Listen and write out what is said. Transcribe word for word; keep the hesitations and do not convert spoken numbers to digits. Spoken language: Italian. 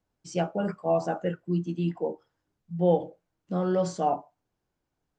sia qualcosa per cui ti dico, boh, non lo so.